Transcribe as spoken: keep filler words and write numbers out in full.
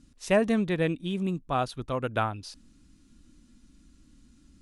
Seldom did an evening pass without a dance.